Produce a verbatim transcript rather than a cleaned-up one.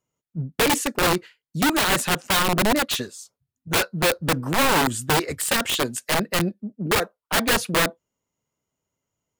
basically, you guys have found the niches, the, the, the grooves, the exceptions, and, and what, I guess what